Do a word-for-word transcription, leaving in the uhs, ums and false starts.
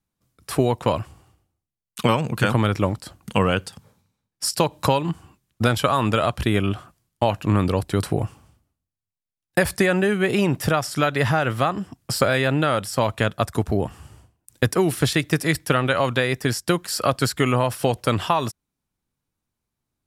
Två kvar. Ja, okej. Okay. Det kommer rätt långt. All right. Stockholm, den tjugoandra april artonhundraåttiotvå. Efter jag nu är intrasslad i härvan så är jag nödsakad att gå på. Ett oförsiktigt yttrande av dig till Stux att du skulle ha fått en hals